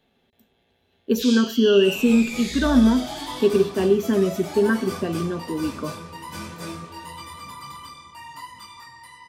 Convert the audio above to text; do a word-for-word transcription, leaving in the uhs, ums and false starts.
Es un óxido de zinc y cromo que cristaliza en el sistema cristalino cúbico.